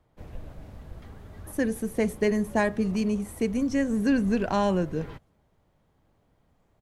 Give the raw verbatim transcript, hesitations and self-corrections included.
Sarısı seslerin serpildiğini hissedince zır zır ağladı.